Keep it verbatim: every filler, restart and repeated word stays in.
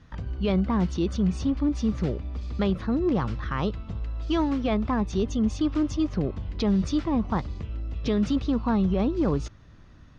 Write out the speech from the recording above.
远大洁净新风机组每层两台，用远大洁净新风机组整机代换，整机替换原有